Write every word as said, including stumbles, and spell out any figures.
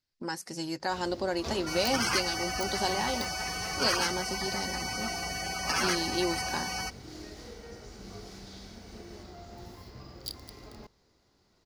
más que seguir trabajando por ahorita y ver si en algún punto sale algo. Y es nada más seguir adelante y, y buscar.